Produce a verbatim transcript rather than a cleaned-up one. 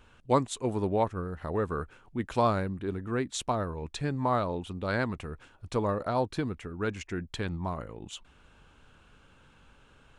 Once over the water, however, we climbed in a great spiral ten miles in diameter until our altimeter registered ten miles.